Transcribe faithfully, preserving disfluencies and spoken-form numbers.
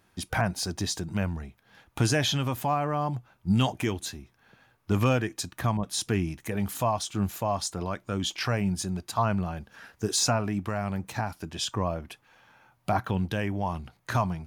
His pants a distant memory. Possession of a firearm? Not guilty. The verdict had come at speed, getting faster and faster like those trains in the timeline that Sally Brown and Kath had described. Back on day one, coming,